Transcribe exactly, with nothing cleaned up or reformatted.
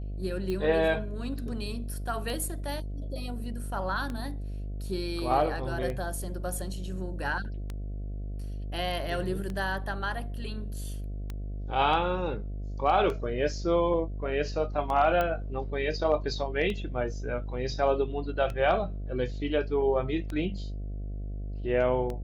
E eu li um é... livro muito bonito, talvez você até tenha ouvido falar, né? Que claro, agora está sendo bastante divulgado. É, é o livro da Tamara Klink. Ah, claro, conheço, conheço a Tamara, não conheço ela pessoalmente, mas conheço ela do mundo da vela. Ela é filha do Amir Klink, que é o